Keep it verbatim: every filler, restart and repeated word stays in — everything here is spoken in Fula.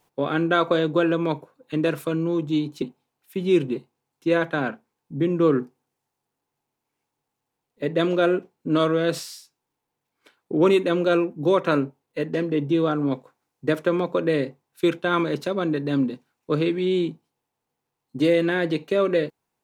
o anda ko e golle makko e nder fannuji fijirde théâtre bindol e ɗemgal norwes woni ɗemgal gotal e ɗemɗe diwan makko. Defte makko ɗe firtama e caɓanɗe ɗemɗe. O heɓi jeenaje kewɗe